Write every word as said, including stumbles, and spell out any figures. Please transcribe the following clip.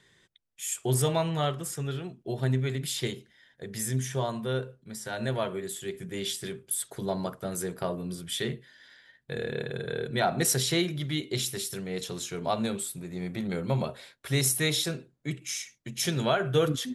Ş- O zamanlarda sanırım o hani böyle bir şey. E, Bizim şu anda mesela ne var böyle sürekli değiştirip kullanmaktan zevk aldığımız bir şey. Ee, Ya mesela şey gibi eşleştirmeye çalışıyorum. Anlıyor musun dediğimi bilmiyorum ama PlayStation üç üçün var, dört